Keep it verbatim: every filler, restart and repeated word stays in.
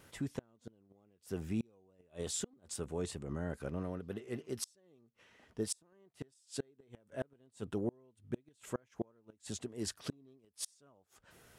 two thousand one. It's the V O A. I assume that's the Voice of America. I don't know what, but it, it's saying that scientists say they have evidence that the world's biggest freshwater lake system is cleaning itself.